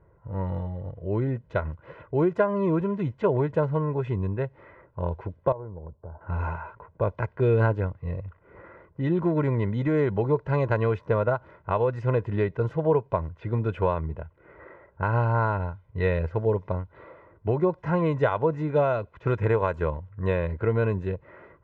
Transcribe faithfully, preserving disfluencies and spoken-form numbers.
어, 오일장. 오일장이 요즘도 있죠. 오일장 서는 곳이 있는데, 어, 국밥을 먹었다. 아, 국밥 따끈하죠. 예. 일구구육 님, 일요일 목욕탕에 다녀오실 때마다 아버지 손에 들려있던 소보로빵. 지금도 좋아합니다. 아, 예, 소보로빵. 목욕탕에 이제 아버지가 주로 데려가죠. 예, 그러면 이제